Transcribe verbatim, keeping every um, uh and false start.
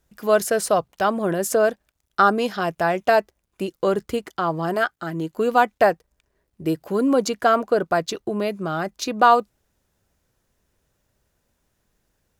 एक वर्स सोंपता म्हणसर आमी हाताळटात तीं अर्थीक आव्हानां आनीकूय वाडटात देखून म्हजी काम करपाची उमेद मात्शी बावता.